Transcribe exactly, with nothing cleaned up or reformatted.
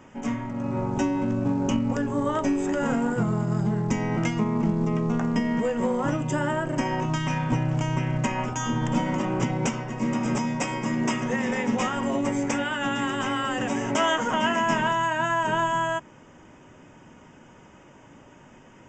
Vuelvo a buscar, vuelvo a luchar. Te vengo a buscar. Ajá.